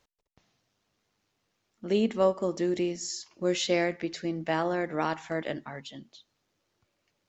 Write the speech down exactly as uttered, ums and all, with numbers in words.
Lead vocal duties were shared between Ballard, Rodford and Argent.